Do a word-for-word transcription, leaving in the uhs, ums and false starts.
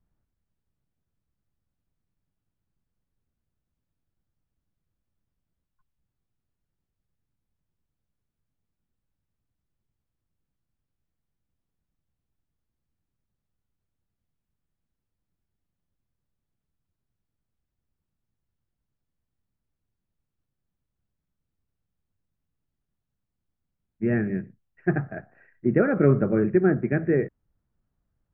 Bien, bien. Y te hago una pregunta, porque el tema del picante